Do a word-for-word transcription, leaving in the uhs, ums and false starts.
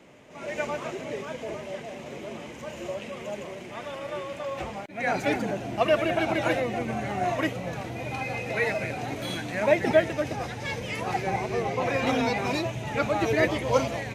belt belt belt